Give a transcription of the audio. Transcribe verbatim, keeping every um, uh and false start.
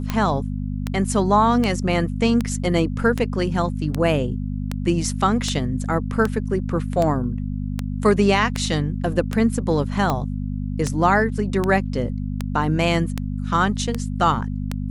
health, and so long as man thinks in a perfectly healthy way, these functions are perfectly performed. For the action of the principle of health is largely directed by man's conscious thought